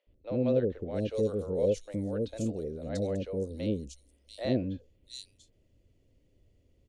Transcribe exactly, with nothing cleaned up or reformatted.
No mother could watch over her offspring more tenderly than I watch over me. And